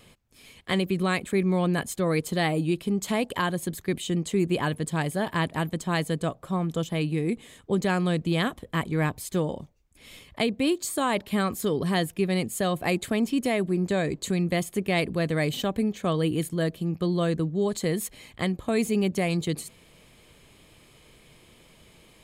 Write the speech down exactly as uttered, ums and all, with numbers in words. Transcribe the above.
And if you'd like to read more on that story today, you can take out a subscription to The Advertiser at advertiser dot com dot a u or download the app at your app store. A beachside council has given itself a twenty-day window to investigate whether a shopping trolley is lurking below the waters and posing a danger to